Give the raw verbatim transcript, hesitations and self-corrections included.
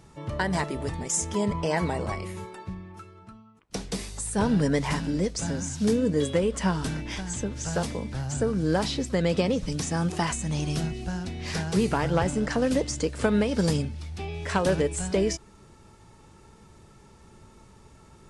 I'm happy with my skin and my life. Some women have lips so smooth as they talk, so supple, so luscious they make anything sound fascinating. Revitalizing Color Lipstick from Maybelline. Color that stays